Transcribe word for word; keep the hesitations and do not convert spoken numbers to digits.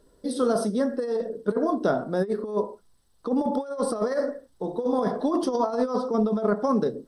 hizo la siguiente pregunta. Me dijo, ¿cómo puedo saber o cómo escucho a Dios cuando me responde?